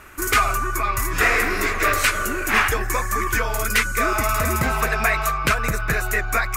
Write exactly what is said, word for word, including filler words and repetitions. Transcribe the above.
Niggas, we don't fuck with your niggas. For the mic, no niggas better step back.